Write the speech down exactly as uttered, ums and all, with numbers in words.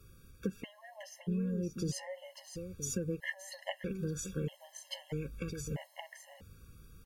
The family was nearly deserted, so they could effortlessly their exit.